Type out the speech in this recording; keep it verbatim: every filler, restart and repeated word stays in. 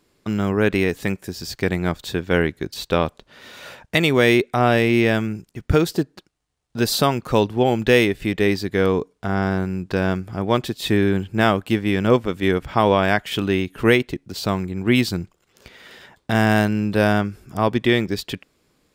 already. I think this is getting off to a very good start. Anyway, I um, posted the song called Warm Day a few days ago, and um, I wanted to now give you an overview of how I actually created the song in Reason. And um, I'll be doing this to